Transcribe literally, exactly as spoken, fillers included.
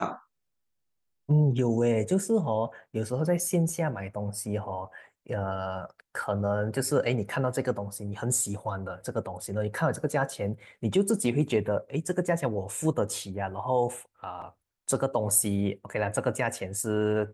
到。嗯，有诶，就是哦，有时候在线下买东西哦，呃，可能就是诶，你看到这个东西，你很喜欢的这个东西呢，你看到这个价钱，你就自己会觉得，诶，这个价钱我付得起呀、然后啊、这个东西，OK 啦，这个价钱是